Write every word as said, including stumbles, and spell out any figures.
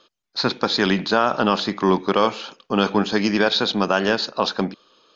S'especialitzà en el ciclocròs on aconseguí diverses medalles als Campionats del món.